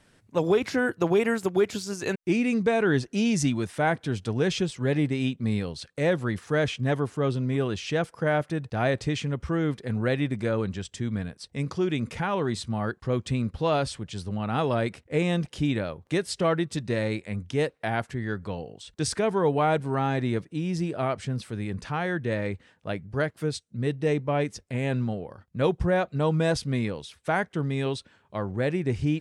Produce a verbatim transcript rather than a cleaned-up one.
The waiter, the waiters, the waitresses. In Eating better is easy with Factor's delicious, ready-to-eat meals. Every fresh, never-frozen meal is chef-crafted, dietitian-approved, and ready to go in just two minutes, including Calorie Smart, Protein Plus, which is the one I like, and Keto. Get started today and get after your goals. Discover a wide variety of easy options for the entire day, like breakfast, midday bites, and more. No prep, no mess meals. Factor meals are ready to heat